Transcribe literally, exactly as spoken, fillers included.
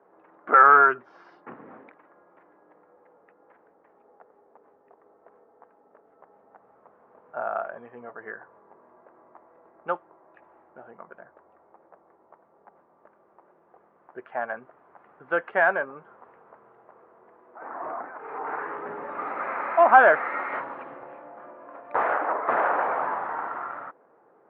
Birds. Uh, anything over here? Nope. Nothing over there. The cannon. The cannon. Oh, hi there.